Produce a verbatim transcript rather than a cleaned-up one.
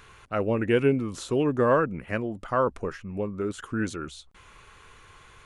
I want to get into the Solar Guard and handle the power push in one of those cruisers.